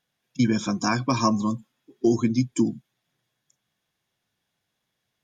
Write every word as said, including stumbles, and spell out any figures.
die wij vandaag behandelen, beogen dit doel.